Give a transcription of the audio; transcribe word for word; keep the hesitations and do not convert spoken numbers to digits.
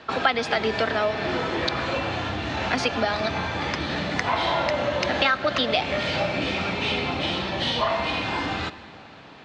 Aku pada study tour tau, asik banget. Tapi aku tidak.